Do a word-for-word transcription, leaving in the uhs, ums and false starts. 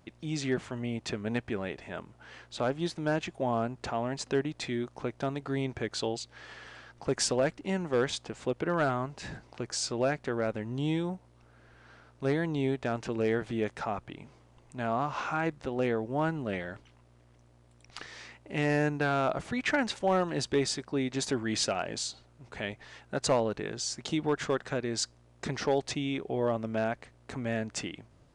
it easier for me to manipulate him. So I've used the magic wand, tolerance thirty-two, clicked on the green pixels, click select inverse to flip it around, click select or rather new, layer new down to layer via copy. Now I'll hide the layer one layer. And uh, a free transform is basically just a resize. Okay, that's all it is. The keyboard shortcut is control T or on the Mac Command T.